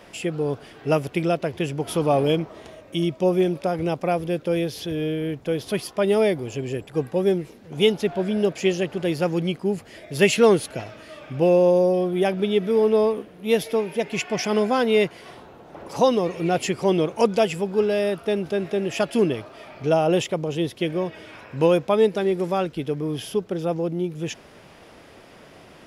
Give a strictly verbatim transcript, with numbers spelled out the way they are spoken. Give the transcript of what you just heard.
Bo w tych latach też boksowałem i powiem tak naprawdę to jest, to jest coś wspaniałego, że tylko powiem, więcej powinno przyjeżdżać tutaj zawodników ze Śląska, bo jakby nie było, no jest to jakieś poszanowanie, honor, znaczy honor, oddać w ogóle ten, ten, ten szacunek dla Leszka Barzyńskiego, bo pamiętam jego walki, to był super zawodnik.